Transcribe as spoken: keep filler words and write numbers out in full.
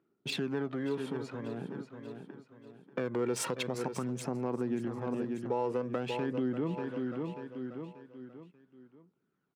şeyleri duyuyorsunuz hani, e, böyle saçma sapan insanlar da geliyor. Hani bazen ben şey duydum, şey duydum, şey duydum.